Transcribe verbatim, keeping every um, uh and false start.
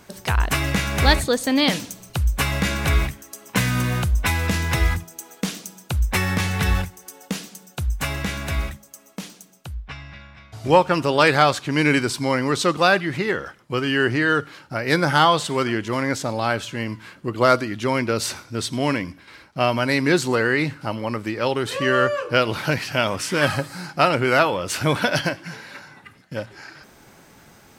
with God. Let's listen in. Welcome to Lighthouse Community this morning. We're so glad you're here. Whether you're here uh, in the house or whether you're joining us on live stream, we're glad that you joined us this morning. Uh, my name is Larry. I'm one of the elders here at Lighthouse. I don't know who that was. yeah.